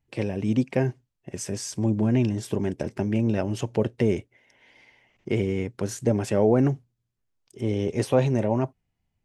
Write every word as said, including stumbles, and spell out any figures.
que la lírica esa es muy buena y la instrumental también le da un soporte eh, pues demasiado bueno. Eh, esto ha generado una